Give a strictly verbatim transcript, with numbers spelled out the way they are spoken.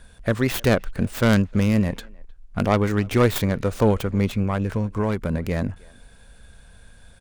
Every step confirmed me in it, and I was rejoicing at the thought of meeting my little Gräuben again.